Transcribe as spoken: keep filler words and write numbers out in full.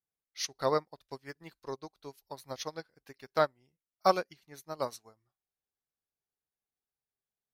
Szukałem odpowiednich produktów oznaczonych etykietami, ale ich nie znalazłem.